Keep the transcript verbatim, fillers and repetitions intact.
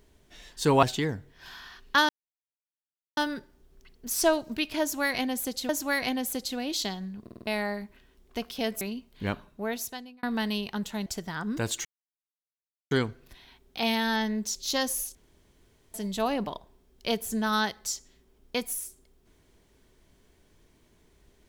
So last year. Um, um, so because we're in a situation, we're in a situation where the kids, yep. we're spending our money on trying to them. That's true. True. And just it's enjoyable. It's not, it's,